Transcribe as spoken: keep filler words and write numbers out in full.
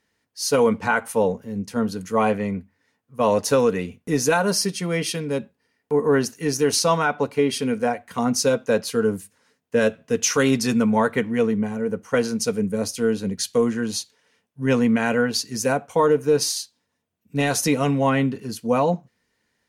so impactful in terms of driving volatility. Is that a situation that, or, or is, is there some application of that concept that sort of, that the trades in the market really matter, the presence of investors and exposures really matters? Is that part of this nasty unwind as well?